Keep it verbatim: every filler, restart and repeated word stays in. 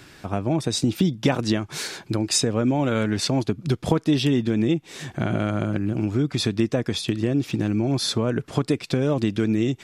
Avant, ça signifie gardien. Donc c'est vraiment le, le sens de, de protéger les données. Euh, on veut que ce data custodian finalement soit le protecteur des données